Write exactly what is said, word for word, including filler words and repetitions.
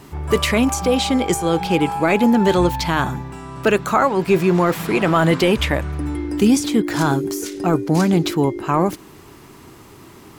The train station is located right in the middle of town, but a car will give you more freedom on a day trip. These two cubs are born into a powerful